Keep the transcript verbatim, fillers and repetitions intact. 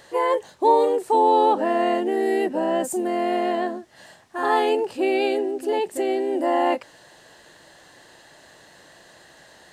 und fuhren übers Meer. Ein Kind liegt in der